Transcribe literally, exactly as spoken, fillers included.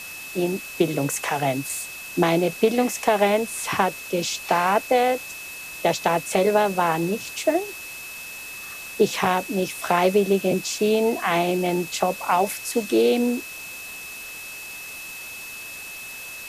in Bildungskarenz. Meine Bildungskarenz hat gestartet, der Start selber war nicht schön. Ich habe mich freiwillig entschieden, einen Job aufzugeben.